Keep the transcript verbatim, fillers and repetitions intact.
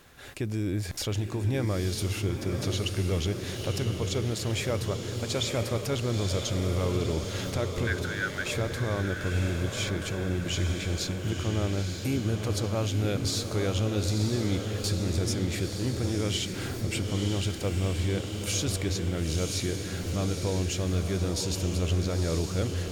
Kiedy strażników nie ma, jest już troszeczkę gorzej, dlatego potrzebne są światła, chociaż światła też będą zatrzymywały ruch. Tak projektujemy światła, one powinny być w ciągu najbliższych miesięcy wykonane i to, co ważne, skojarzone z innymi sygnalizacjami świetlnymi, ponieważ przypominam, że w Tarnowie wszystkie sygnalizacje mamy połączone w jeden system zarządzania ruchem.